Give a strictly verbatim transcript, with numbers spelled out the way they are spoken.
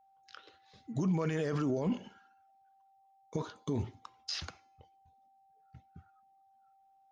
Good morning, everyone. Oh, oh.